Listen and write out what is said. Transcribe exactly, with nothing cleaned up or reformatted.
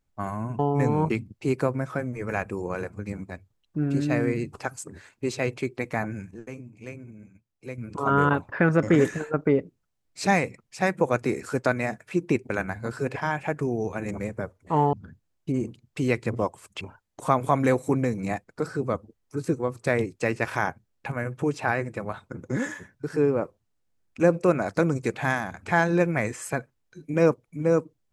อ๋ออ๋อหนึ่งพี่พี่ก็ไม่ค่อยมีเวลาดูอะไรพวกนี้เหมือนกันอืพี่ใช้มทักษะพี่ใช้ทริคในการเร่งเร่งเร่งคอ่าวามเร็ว เพิ่มสปีดเพิ่มสปีดใช่ใช่ปกติคือตอนเนี้ยพี่ติดไปแล้วนะก็คือถ้าถ้าดูอนิเมะแบบอ๋อพี่พี่อยากจะบอกความความเร็วคูณหนึ่งเนี้ยก็คือแบบรู้สึกว่าใจใจจะขาดทำไมมันพูดช้ากันจังวะก็คือแบบเริ่มต้นอ่ะต้องหนึ่งจุดห้าถ้าเรื่องไหนสะเนิบเนิบ